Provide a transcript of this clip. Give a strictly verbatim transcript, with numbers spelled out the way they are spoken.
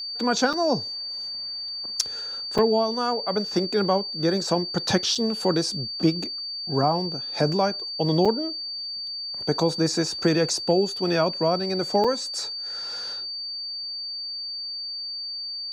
to my channel. For a while now I've been thinking about getting some protection for this big round headlight on the Norden, because this is pretty exposed when you're out riding in the forest.